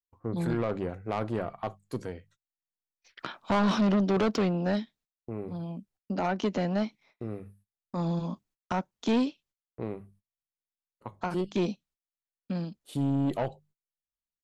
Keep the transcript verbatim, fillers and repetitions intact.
그 응. 블락이야, 락이야, 악도 돼. 아, 이런 노래도 있네. 응, 응. 낙이 되네. 응, 어, 악기, 응. 악기? 악기. 응. 기억,